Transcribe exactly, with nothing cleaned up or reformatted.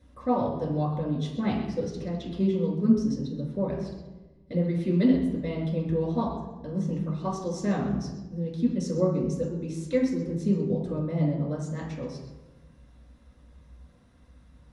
crawled, then walked on each flank so as to catch occasional glimpses into the forest, and every few minutes the band came to a halt and listened for hostile sounds with an acuteness of organs that would be scarcely conceivable to a man in a less natural state.